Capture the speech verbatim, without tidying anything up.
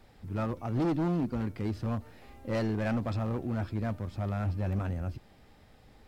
Titulado Ad Limitum, y con el que hizo el verano pasado una gira por salas de Alemania.